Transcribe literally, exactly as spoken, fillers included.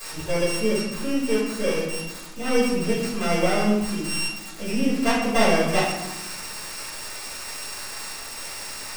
이렇게 끈적해 나오신 백스마 양치 이 깎아봐요. 자